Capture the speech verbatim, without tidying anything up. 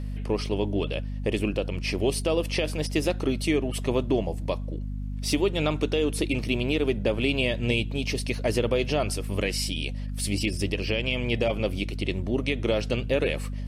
прошлого года, результатом чего стало, в частности, закрытие Русского дома в Баку. Сегодня нам пытаются инкриминировать давление на этнических азербайджанцев в России в связи с задержанием недавно в Екатеринбурге граждан эр эф,